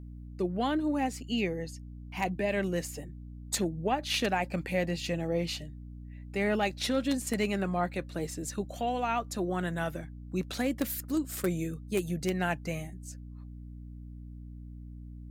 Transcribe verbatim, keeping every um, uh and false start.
The one who has ears had better listen. To what should I compare this generation? They are like children sitting in the marketplaces who call out to one another, "We played the flute for you, yet you did not dance."